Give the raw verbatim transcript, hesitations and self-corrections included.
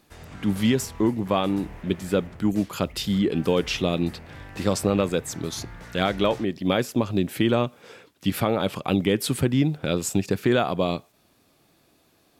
Du wirst irgendwann mit dieser Bürokratie in Deutschland dich auseinandersetzen müssen. Ja, glaub mir, die meisten machen den Fehler, die fangen einfach an, Geld zu verdienen. Ja, das ist nicht der Fehler, aber